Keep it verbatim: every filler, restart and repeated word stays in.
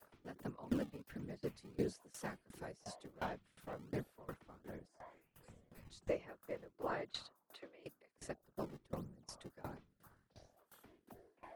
let them only be permitted to use the sacrifices derived from their forefathers, with which they have been obliged to make acceptable atonements to God.